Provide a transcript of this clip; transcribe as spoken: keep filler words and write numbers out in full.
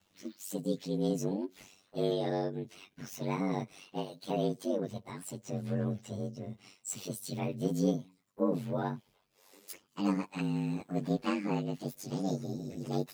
toutes ces déclinaisons. Et euh, pour cela, euh, quelle a été au départ cette volonté de ce festival dédié aux voix? Alors, euh, au départ, euh, le festival il, il a été